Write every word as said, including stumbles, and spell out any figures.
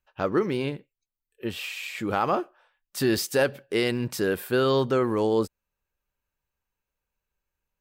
Harumi Shuhama to step in to fill the roles